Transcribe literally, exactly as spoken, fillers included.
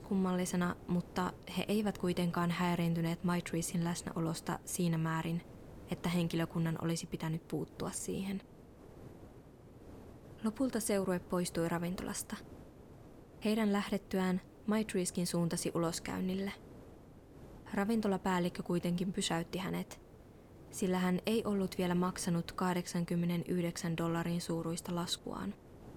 kummallisena, mutta he eivät kuitenkaan häiriintyneet Maitreesin läsnäolosta siinä määrin, että henkilökunnan olisi pitänyt puuttua siihen. Lopulta seurue poistui ravintolasta. Heidän lähdettyään Maitreeskin suuntasi uloskäynnille. Ravintolapäällikkö kuitenkin pysäytti hänet, sillä hän ei ollut vielä maksanut kahdeksankymmentäyhdeksän dollarin suuruista laskuaan.